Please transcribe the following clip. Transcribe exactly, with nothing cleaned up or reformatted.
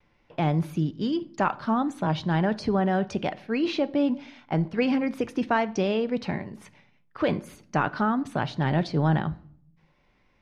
nce.com slash 90210 to get free shipping and three hundred sixty-five day returns. Quince.com slash 90210.